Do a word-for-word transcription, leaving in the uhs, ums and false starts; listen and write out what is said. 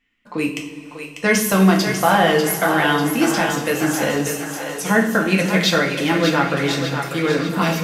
There's so much buzz around these types of businesses. It's hard for me to picture a gambling operation with fewer than five